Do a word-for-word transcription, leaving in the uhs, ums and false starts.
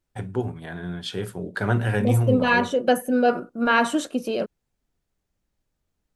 بحبهم يعني، انا شايفه وكمان بس اغانيهم ما معروف. عاشو بس ما ما عاشوش كتير.